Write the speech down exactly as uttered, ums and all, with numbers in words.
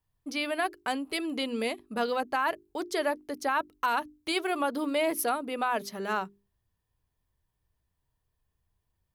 जीवनक अन्तिम दिनमे भगवतार उच्च रक्तचाप आ तीव्र मधुमेह सँ बीमार छलाह।